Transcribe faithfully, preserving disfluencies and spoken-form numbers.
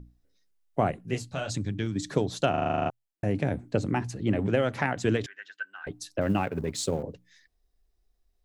right, this person can do this cool stuff. There you go. Doesn't matter. You know, there are characters who literally, they're just a knight. They're a knight with a big sword.